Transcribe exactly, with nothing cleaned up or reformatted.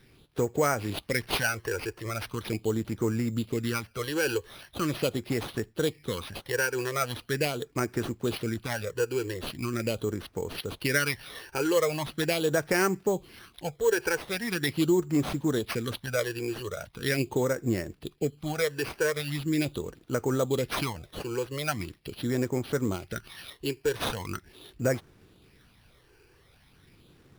quasi sprecciante la settimana scorsa un politico libico di alto livello. Sono state chieste tre cose: schierare una nave ospedale, ma anche su questo l'Italia da due mesi non ha dato risposta; schierare allora un ospedale da campo, oppure trasferire dei chirurghi in sicurezza all'ospedale di Misurata, e ancora niente; oppure addestrare gli sminatori. La collaborazione sullo sminamento ci viene confermata in persona dal